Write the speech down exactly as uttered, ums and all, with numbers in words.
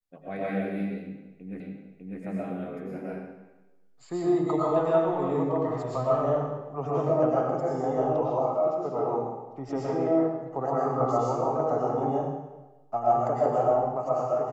No hay ahí en, en, en esa naturaleza. Sí, como ya te había leído, porque en España los tratan también castellano en todas partes, pero si se ve, por ejemplo, en Barcelona o Cataluña, hablan catalán bastante